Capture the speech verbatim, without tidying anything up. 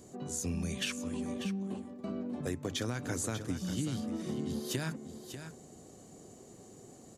з мишкою. Та й почала казати їй, як